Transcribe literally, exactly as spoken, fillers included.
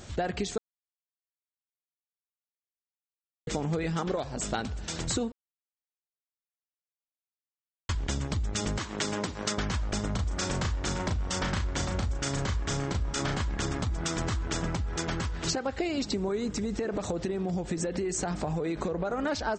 در کشور تلفن‌های همراه هستند. صحبت شبکه اجتماعی توییتر به خاطر محافظت صفحه‌های کاربرانش از